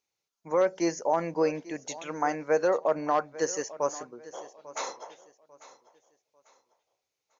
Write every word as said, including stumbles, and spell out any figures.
Work is ongoing to determine whether or not this is possible.